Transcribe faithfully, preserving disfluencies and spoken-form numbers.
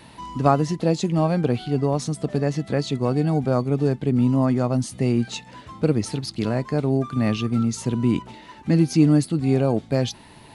dvadeset trećeg novembra hiljadu osamsto pedeset treće. godine u Beogradu je preminuo Jovan Stejić, prvi srpski lekar u Kneževini Srbiji. Medicinu je studirao u Pešti.